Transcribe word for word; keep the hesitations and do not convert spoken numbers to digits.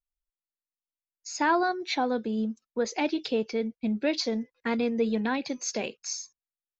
Salam Chalabi was educated in Britain and in the United States.